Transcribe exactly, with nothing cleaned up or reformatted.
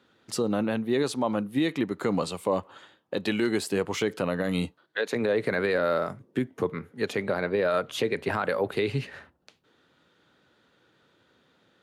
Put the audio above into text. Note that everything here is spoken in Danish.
Han, han virker som om, han virkelig bekymrer sig for, at det lykkes, det her projekt, han er gang i. Jeg tænker ikke, han er ved at bygge på dem. Jeg tænker, han er ved at tjekke, at de har det okay.